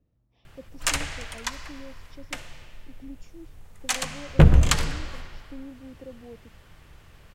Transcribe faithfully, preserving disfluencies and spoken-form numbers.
Это смысл, а если я сейчас отключусь, то что не будет работать.